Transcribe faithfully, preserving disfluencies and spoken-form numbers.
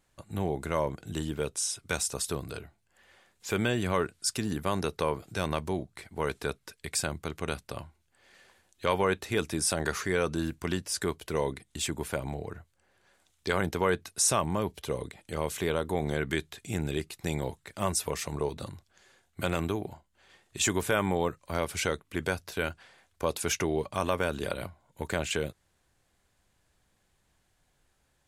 några av livets bästa stunder. För mig har skrivandet av denna bok varit ett exempel på detta. Jag har varit heltidsengagerad i politiska uppdrag i tjugofem år. Det har inte varit samma uppdrag. Jag har flera gånger bytt inriktning och ansvarsområden. Men ändå. I tjugofem år har jag försökt bli bättre på att förstå alla väljare och kanske